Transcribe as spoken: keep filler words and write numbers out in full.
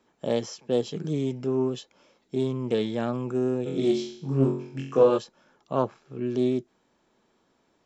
especially those in the younger age group because of late